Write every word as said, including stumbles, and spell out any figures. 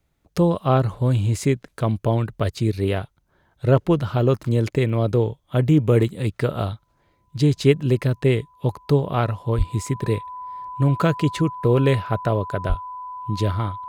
ᱛᱚ ᱟᱨ ᱦᱚᱭᱦᱤᱸᱥᱤᱫᱽ ᱠᱚᱢᱯᱟᱣᱩᱱᱰ ᱯᱟᱹᱪᱤᱨ ᱨᱮᱭᱟᱜ ᱨᱟᱹᱯᱩᱫ ᱦᱟᱞᱚᱛ ᱧᱮᱞᱛᱮ ᱱᱚᱶᱟ ᱫᱚ ᱟᱹᱰᱤ ᱵᱟᱹᱲᱤᱡ ᱟᱹᱭᱠᱟᱹᱜᱼᱟ ᱡᱮ ᱪᱮᱫ ᱞᱮᱠᱟᱛᱮ ᱚᱠᱛᱚ ᱟᱨ ᱦᱚᱭᱦᱤᱸᱥᱤᱫᱽ ᱨᱮ ᱱᱚᱝᱠᱟ ᱠᱤᱪᱷᱩ ᱴᱚᱞ ᱮ ᱦᱟᱛᱟᱣ ᱟᱠᱟᱫᱟ ᱡᱟᱦᱟᱸ